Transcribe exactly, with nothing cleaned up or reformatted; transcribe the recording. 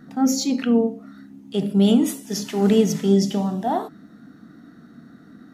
Thirsty Crow. It means the story is based on the